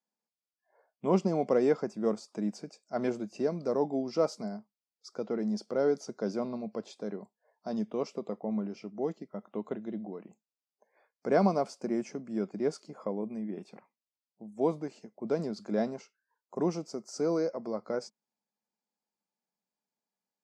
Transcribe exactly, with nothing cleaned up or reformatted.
Нужно ему проехать верст тридцать, а между тем дорога ужасная, с которой не справиться казенному почтарю, а не то, что такому лежебоке, как токарь Григорий. Прямо навстречу бьет резкий холодный ветер. В воздухе, куда ни взглянешь, кружатся целые облака